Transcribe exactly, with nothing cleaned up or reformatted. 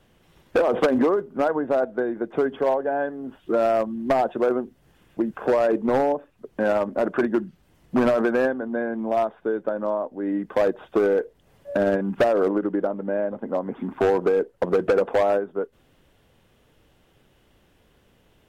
Yeah, it's been good. No, we've had the, the two trial games. Um, March eleventh, we played North, um, had a pretty good win over them, and then last Thursday night we played Sturt, and they were a little bit undermanned. I think they were missing four of their, of their better players, but